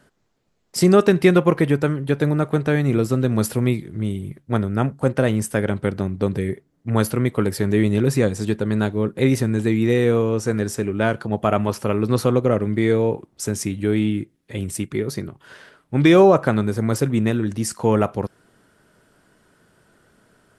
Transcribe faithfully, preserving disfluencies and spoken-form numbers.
Sí, no te entiendo porque yo también, yo tengo una cuenta de vinilos donde muestro mi, mi, bueno, una cuenta de Instagram, perdón, donde muestro mi colección de vinilos y a veces yo también hago ediciones de videos en el celular como para mostrarlos, no solo grabar un video sencillo y, e insípido, sino un video bacán donde se muestra el vinilo, el disco, la portada.